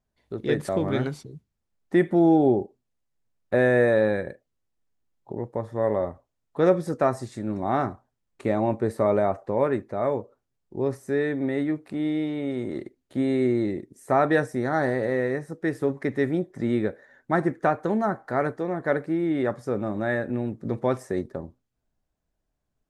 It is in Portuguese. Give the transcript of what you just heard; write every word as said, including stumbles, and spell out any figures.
Eu Ia tentava, descobrindo né? assim. Tipo, é, como eu posso falar? Quando a pessoa tá assistindo lá, que é uma pessoa aleatória e tal, você meio que, que sabe assim, ah, é, é essa pessoa porque teve intriga. Mas, tipo, tá tão na cara, tão na cara que a pessoa, não, né, não, não pode ser, então.